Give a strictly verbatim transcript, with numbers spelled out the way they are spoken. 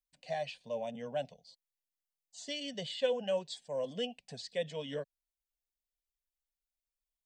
cash flow on your rentals. See the show notes for a link to schedule your